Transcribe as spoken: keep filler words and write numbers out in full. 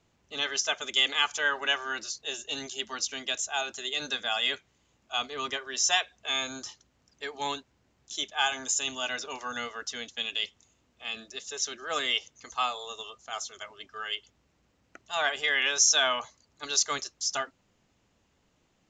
in every step of the game. After whatever is, is in keyboard string gets added to the end of value, um, it will get reset, and it won't keep adding the same letters over and over to infinity. And if this would really compile a little bit faster, that would be great. Alright, here it is. So I'm just going to start